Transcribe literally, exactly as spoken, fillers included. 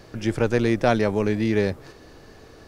Oggi Fratelli d'Italia vuole dire